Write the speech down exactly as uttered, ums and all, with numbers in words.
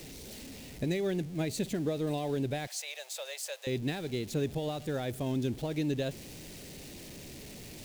And they were in the, my sister and brother-in-law were in the back seat, and so they said they'd navigate. So they pull out their iPhones and plug in the desk.